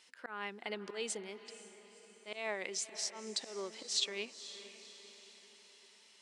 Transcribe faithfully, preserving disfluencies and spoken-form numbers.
crime and emblazon it. There is the sum total of history.